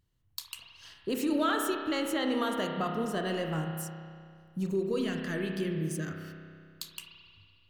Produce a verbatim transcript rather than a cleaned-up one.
If you wan see plenty animals like baboons and elephants, you go go Yankari Game Reserve.